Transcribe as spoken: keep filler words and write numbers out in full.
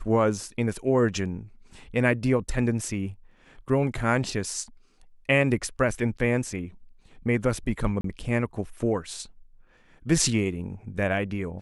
was, in its origin, an ideal tendency, grown conscious and expressed in fancy, may thus become a mechanical force, vitiating that ideal.